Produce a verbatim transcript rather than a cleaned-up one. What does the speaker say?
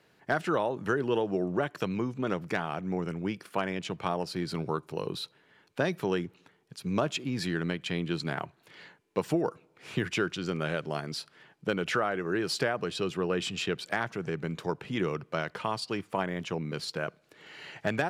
After all, very little will wreck the movement of God more than weak financial policies and workflows. Thankfully, it's much easier to make changes now, before your church is in the headlines, than to try to reestablish those relationships after they've been torpedoed by a costly financial misstep. And that's